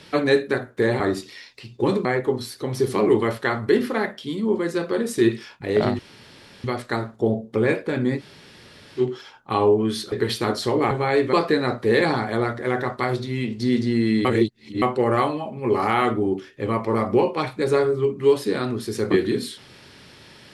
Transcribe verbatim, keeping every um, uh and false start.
planeta da Terra, mas que quando vai, como, como você falou, vai ficar bem fraquinho ou vai desaparecer. Aí a gente É. vai ficar completamente aos tempestades solares. Vai bater na Terra, ela, ela é capaz de, de, de evaporar um, um lago, evaporar boa parte das águas do, do oceano. Você sabia disso?